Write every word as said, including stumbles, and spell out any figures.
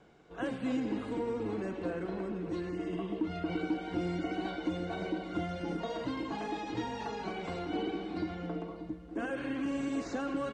از این خونه پروندی درویشم و